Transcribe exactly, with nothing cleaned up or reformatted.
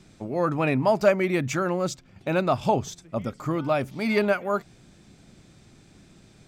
award-winning multimedia journalist and in the host of the Crude Life Media Network.